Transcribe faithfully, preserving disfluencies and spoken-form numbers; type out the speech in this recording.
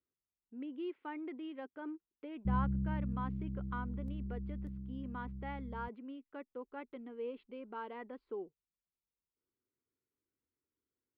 मिगी फंड दी रकम ते डाकघर मासिक आमदनी बचत स्कीम आस्तै लाजमी घट्टोघट्ट नवेश दे बारै दस्सो।